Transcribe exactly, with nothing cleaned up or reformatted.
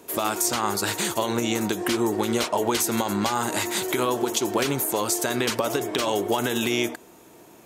Five times, ay, only in the groove when you're always in my mind. Ay, girl, what you waiting for? Standing by the door, wanna leave.